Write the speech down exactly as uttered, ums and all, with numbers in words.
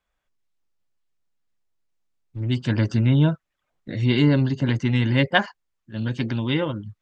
أمريكا اللاتينية. هي إيه أمريكا اللاتينية اللي هي تحت؟ الأمريكا الجنوبية ولا؟